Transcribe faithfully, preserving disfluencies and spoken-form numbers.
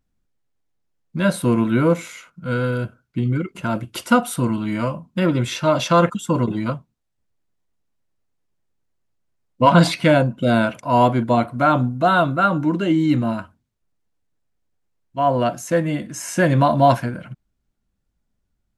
Ne soruluyor? Eee, bilmiyorum ki abi. Kitap soruluyor. Ne bileyim şa şarkı soruluyor. Başkentler. Abi bak ben ben ben burada iyiyim ha. Valla seni seni ma mahvederim.